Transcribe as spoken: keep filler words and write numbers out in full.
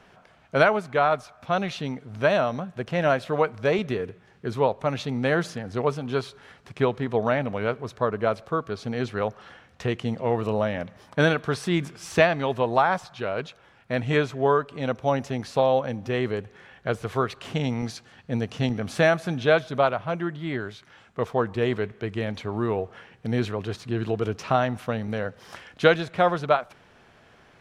And that was God's punishing them, the Canaanites, for what they did as well, punishing their sins. It wasn't just to kill people randomly. That was part of God's purpose in Israel, taking over the land. And then it precedes Samuel, the last judge, and his work in appointing Saul and David as the first kings in the kingdom. Samson judged about one hundred years before David began to rule in Israel, just to give you a little bit of time frame there. Judges covers about